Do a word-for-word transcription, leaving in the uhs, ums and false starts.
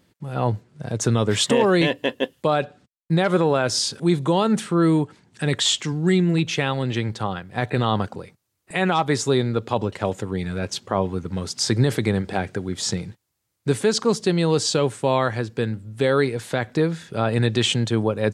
Well, that's another story. But nevertheless, we've gone through an extremely challenging time economically. And obviously in the public health arena, that's probably the most significant impact that we've seen. The fiscal stimulus so far has been very effective, uh, in addition to what Ed